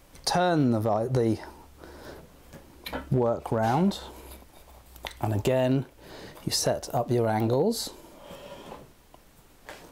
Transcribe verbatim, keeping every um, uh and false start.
turn the, the work round, and again you set up your angles.